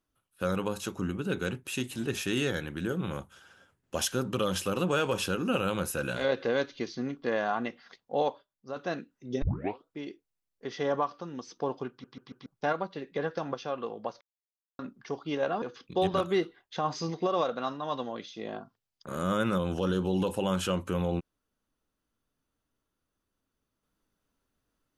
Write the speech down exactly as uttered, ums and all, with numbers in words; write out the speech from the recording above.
Fenerbahçe kulübü de garip bir şekilde şey yani, biliyor musun? Başka branşlarda baya başarılılar ha mesela. Evet, evet, kesinlikle yani o zaten genel bir şeye baktın mı spor kulüpleri Fenerbahçe gerçekten başarılı, o basket çok iyiler ama futbolda Ya, bir şanssızlıkları var, ben anlamadım o işi ya. aynen voleybolda falan şampiyon